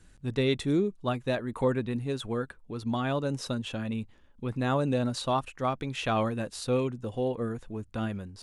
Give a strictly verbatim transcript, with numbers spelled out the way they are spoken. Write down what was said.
The day, too, like that recorded in his work, was mild and sunshiny, with now and then a soft dropping shower that sowed the whole earth with diamonds.